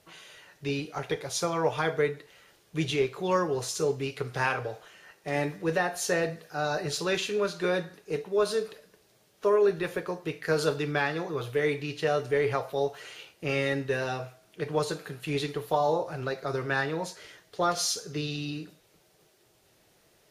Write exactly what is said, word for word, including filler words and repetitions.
the Arctic Acelero Hybrid V G A cooler will still be compatible. And with that said, uh, installation was good. It wasn't thoroughly difficult because of the manual. It was very detailed, very helpful, and uh, it wasn't confusing to follow, unlike other manuals. Plus, the